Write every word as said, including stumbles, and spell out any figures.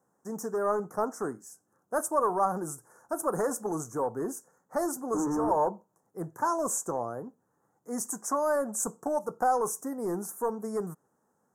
into their own countries. That's what Iran is. That's what Hezbollah's job is. Hezbollah's mm-hmm. job in Palestine is to try and support the Palestinians from the